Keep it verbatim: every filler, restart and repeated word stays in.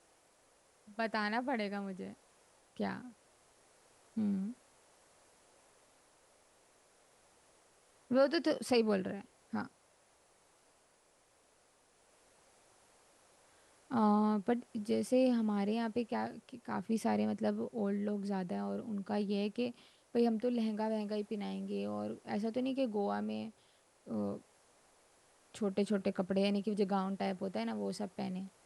बताना पड़ेगा मुझे। क्या? हम्म। वो तो, तो सही बोल रहे हैं। हाँ। बट जैसे हमारे यहाँ पे क्या कि काफ़ी सारे मतलब ओल्ड लोग ज़्यादा हैं, और उनका ये है कि भाई हम तो लहंगा वहंगा ही पहनाएंगे, और ऐसा तो नहीं कि गोवा में छोटे छोटे कपड़े, यानी कि जो गाउन टाइप होता है ना, वो सब पहने।